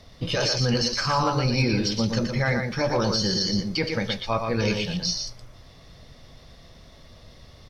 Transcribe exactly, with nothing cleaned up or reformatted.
adjustment is commonly used when comparing prevalences in different populations.